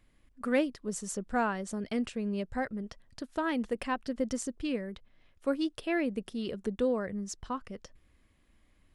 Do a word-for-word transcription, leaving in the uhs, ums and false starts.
Great was his surprise on entering the apartment to find the captive had disappeared, for he carried the key of the door in his pocket.